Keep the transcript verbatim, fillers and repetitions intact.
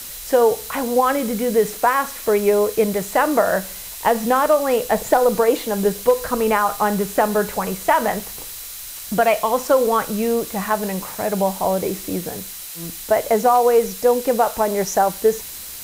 So I wanted to do this fast for you in December as not only a celebration of this book coming out on December twenty-seventh, but I also want you to have an incredible holiday season. But as always, don't give up on yourself. This